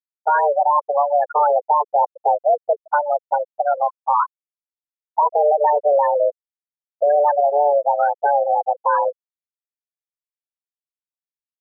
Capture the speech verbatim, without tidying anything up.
Trying to get out the way of calling the fast gas because this is final considerable cost. Back in the nineteen nineties, we remember the names that were occurring at the time.